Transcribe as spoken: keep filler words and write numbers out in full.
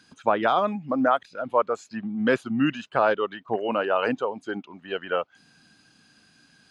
zwei Jahren. Man merkt einfach, dass die Messemüdigkeit oder die Corona-Jahre hinter uns sind und wir wieder